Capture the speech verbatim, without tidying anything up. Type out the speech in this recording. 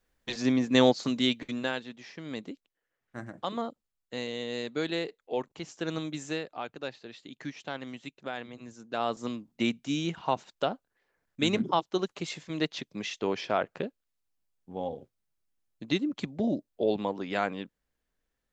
müziğimiz ne olsun diye günlerce düşünmedik. Ama eee, böyle orkestranın bize arkadaşlar işte iki üç tane müzik vermeniz lazım dediği hafta benim haftalık keşifimde çıkmıştı o şarkı. Wow. Dedim ki bu olmalı yani.